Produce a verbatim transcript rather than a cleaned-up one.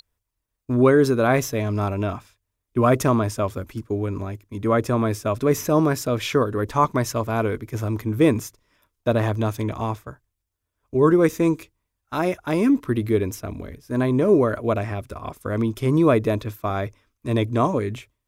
Where is it that I say I'm not enough? Do I tell myself that people wouldn't like me? Do I tell myself, do I sell myself short? Do I talk myself out of it because I'm convinced that I have nothing to offer? Or do I think I, I am pretty good in some ways and I know where what I have to offer? I mean, can you identify and acknowledge